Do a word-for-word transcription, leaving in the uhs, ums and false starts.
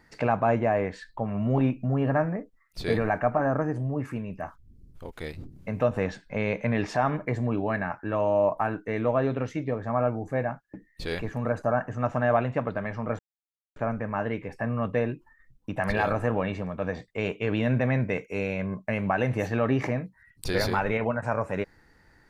es que la paella es como muy, muy grande, sí. pero la capa de arroz es muy finita. Ok. Entonces, eh, en el Sam es muy buena. Lo, al, eh, luego hay otro sitio que se llama La Albufera, sí. que es un restaurante, es una zona de Valencia, pero también es un restaurante en Madrid que está en un hotel y también sí. el arroz es buenísimo. Entonces, eh, evidentemente, eh, en Valencia es el origen, sí, pero sí. en Madrid hay buenas arrocerías.